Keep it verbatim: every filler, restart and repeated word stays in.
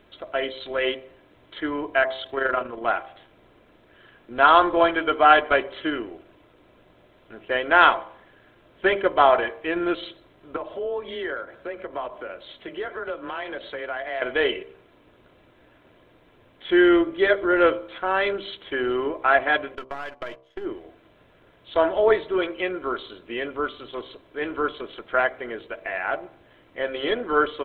to isolate two x squared on the left. Now I'm going to divide by two. Okay, now think about it. In this, the whole year, think about this. To get rid of minus eight, I added eight. To get rid of times two, I had to divide by two. So I'm always doing inverses. The inverse of, the inverse of subtracting is to add, and the inverse of